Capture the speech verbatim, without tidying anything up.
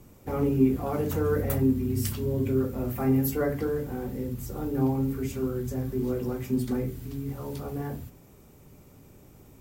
County auditor and the school dir- uh, finance director. Uh, it's unknown for sure exactly what elections might be held on that.